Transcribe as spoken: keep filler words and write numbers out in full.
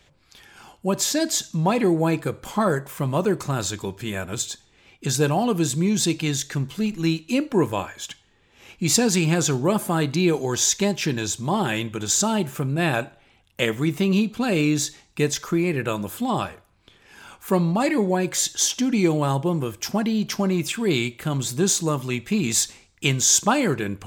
What sets Meiderwijk apart from other classical pianists is that all of his music is completely improvised. He says he has a rough idea or sketch in his mind, but aside from that, everything he plays gets created on the fly. From Meiderwijk's studio album of twenty twenty-three comes this lovely piece, inspired in